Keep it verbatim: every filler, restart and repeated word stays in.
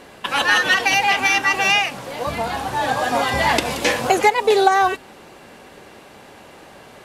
It's gonna be long.